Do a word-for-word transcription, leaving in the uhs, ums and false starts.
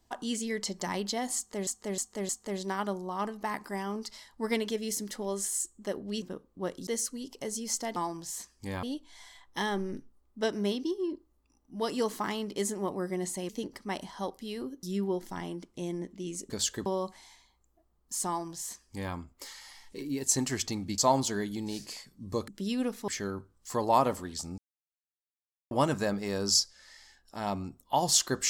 easier to digest. There's there's there's there's not a lot of background. We're going to give you some tools that we what this week as you study Psalms. Yeah. Um, but maybe what you'll find isn't what we're going to say. I think might help you. You will find in these scriptural Psalms. Yeah. It's interesting because Psalms are a unique book. Beautiful. Sure, for a lot of reasons. One of them is um, all scripture